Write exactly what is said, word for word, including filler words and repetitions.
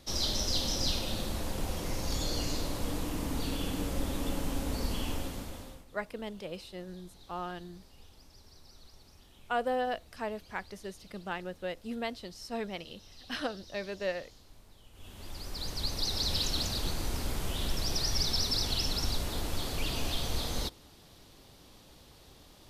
recommendations on other kind of practices to combine with it. You've mentioned so many um, over the